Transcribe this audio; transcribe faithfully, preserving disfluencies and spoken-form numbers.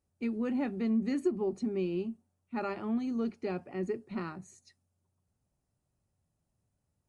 It would have been visible to me had I only looked up as it passed.